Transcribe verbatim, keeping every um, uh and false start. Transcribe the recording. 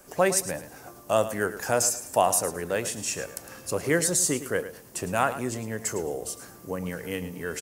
placement of your cusp fossa relationship. So here's a secret to not using your tools when you're in your